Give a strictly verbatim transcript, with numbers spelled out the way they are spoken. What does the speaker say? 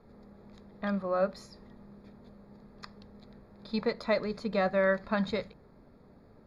envelopes. Keep it tightly together, punch it